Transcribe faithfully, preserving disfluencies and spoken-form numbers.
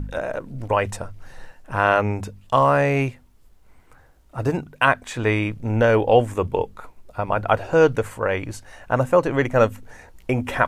uh, writer, and I I didn't actually know of the book. Um, I'd, I'd heard the phrase, and I felt it really kind of encapsulated